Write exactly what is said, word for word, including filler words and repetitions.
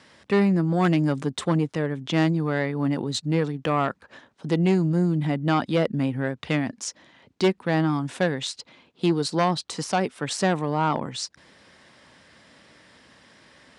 During the morning of the twenty-third of January, when it was nearly dark, for the new moon had not yet made her appearance, Dick ran on first. He was lost to sight for several hours.